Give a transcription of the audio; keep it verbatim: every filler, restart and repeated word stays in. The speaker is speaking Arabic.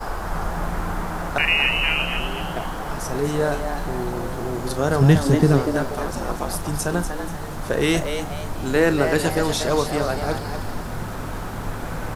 عسلية وصغيرة ونخسة كده وعندها بتاع مثلا أربعة وستين سنة، فإيه اللي هي النغاشة فيها والشقاوة فيها،